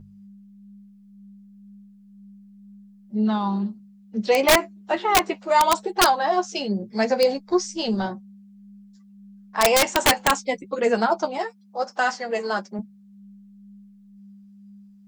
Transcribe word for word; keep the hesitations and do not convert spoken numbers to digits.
Não. O trailer já é tipo, é um hospital, né? Assim, mas eu vi ele por cima. Aí essa série tá assistindo tipo Grey's Anatomy, é? Outro tá assistindo Grey's Anatomy.